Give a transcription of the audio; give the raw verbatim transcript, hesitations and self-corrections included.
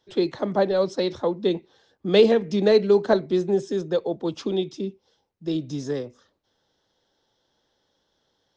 to a company outside Gauteng may have denied local businesses the opportunity they deserve.